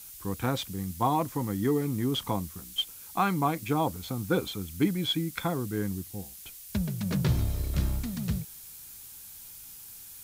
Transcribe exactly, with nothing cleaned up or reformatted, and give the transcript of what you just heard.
Protest being barred from a U N news conference. I'm Mike Jarvis, and this is B B C Caribbean Report.